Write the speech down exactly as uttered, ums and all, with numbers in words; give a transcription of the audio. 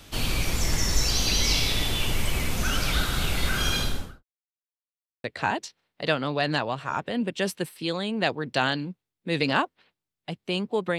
The cut. I don't know when that will happen, but just the feeling that we're done moving up, I think will bring